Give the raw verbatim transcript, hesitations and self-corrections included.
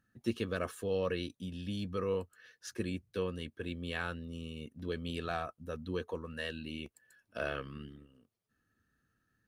che verrà fuori il libro scritto nei primi anni duemila da due colonnelli um,